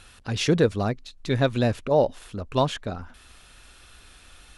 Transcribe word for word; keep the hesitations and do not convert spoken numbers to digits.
I should have liked to have left off Laploshka.